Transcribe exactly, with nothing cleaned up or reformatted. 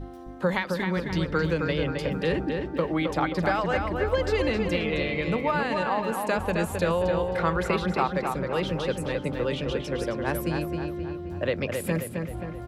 Perhaps we went deeper than they intended, but we talked about like religion and dating and the one and all this stuff that is still conversation topics in relationships. And I think relationships are so messy that it makes sense